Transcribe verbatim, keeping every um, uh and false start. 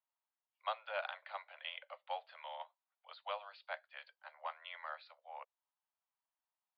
Munda and Company of Baltimore was well respected and won numerous awards.